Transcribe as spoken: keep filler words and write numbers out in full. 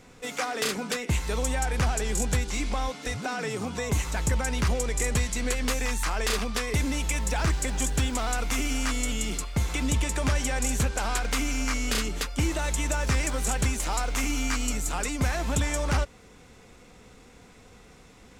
ਕਾਲੇ ਹੁੰਦੇ ਜਦੋਂ ਯਾਰ ਨਾਲੇ ਹੁੰਦੇ ਜੀਬਾਂ ਉੱਤੇ ਤਾਲੇ ਹੁੰਦੇ ਚੱਕਦਾ ਨਹੀਂ ਫੋਨ ਕਹਿੰਦੇ ਜਿਵੇਂ ਮੇਰੇ ਸਾਲੇ ਹੁੰਦੇ ਇੰਨੀ ਕਿ ਜਰਕ ਜੁੱਤੀ ਮਾਰਦੀ ਕਿੰਨੀ ਕਿ ਕਮਾਈਆ ਨਹੀਂ ਸਟਾਰਦੀ ਕਿਹਦਾ ਕਿਹਦਾ ਜੇਬ ਸਾਡੀ ਸਾਰਦੀ ਸਾਲੀ ਮਹਿਫਲੇ ਉਹਨਾਂ